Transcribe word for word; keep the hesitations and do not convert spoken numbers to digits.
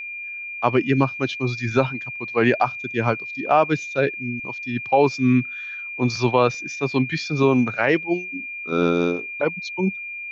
Aber ihr macht manchmal so die Sachen kaputt, weil ihr achtet ihr halt auf die Arbeitszeiten, auf die Pausen und sowas. Ist das so ein bisschen so ein Reibung, äh, Reibungspunkt?